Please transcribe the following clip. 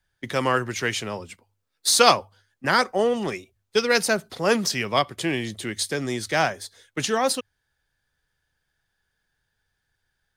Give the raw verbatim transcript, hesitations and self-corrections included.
become arbitration eligible. So not only do the Reds have plenty of opportunity to extend these guys, but you're also